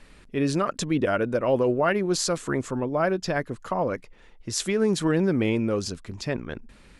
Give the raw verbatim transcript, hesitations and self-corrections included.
It is not to be doubted that although Whitey was suffering from a light attack of colic, his feelings were in the main those of contentment.